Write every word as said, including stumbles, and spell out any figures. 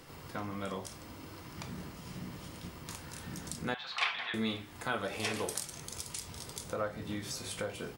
down the middle. And that's just going to give me kind of a handle that I could use to stretch it.